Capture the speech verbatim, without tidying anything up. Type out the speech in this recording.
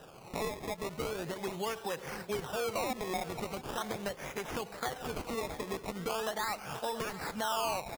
hope of the day that we work with. We hold on to love as if it's something that is so precious to us that we can dole it out only in small